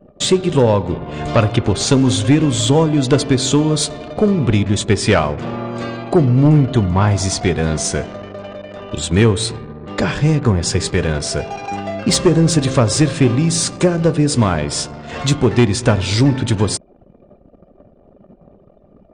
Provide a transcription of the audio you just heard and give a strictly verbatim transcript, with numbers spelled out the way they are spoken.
Chegue logo, para que possamos ver os olhos das pessoas com um brilho especial, com muito mais esperança. Os meus carregam essa esperança. Esperança de fazer feliz cada vez mais, de poder estar junto de você.